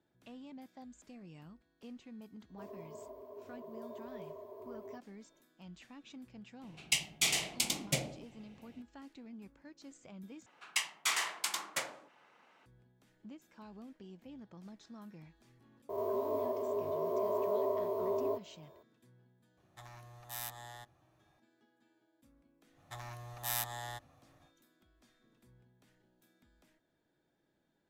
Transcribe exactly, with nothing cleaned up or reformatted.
A M F M stereo, intermittent wipers, front-wheel drive, wheel covers, and traction control. Low mileage is an important factor in your purchase, and this this car won't be available much longer. Call now to schedule a test drive at our dealership.